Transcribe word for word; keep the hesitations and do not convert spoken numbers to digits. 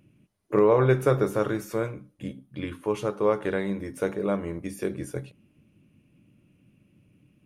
Probabletzat ezarri zuen glifosatoak eragin ditzakeela minbiziak gizakian.